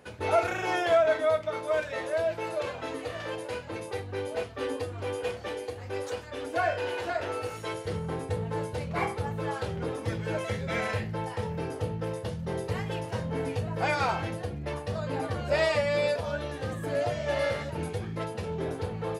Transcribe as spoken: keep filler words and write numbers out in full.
¡Arriba de que va para afuera! ¡Eso! ¡Ahí va!